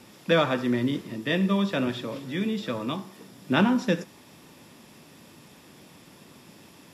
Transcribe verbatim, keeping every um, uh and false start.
でははじめに伝道者の書じゅうに章のなな節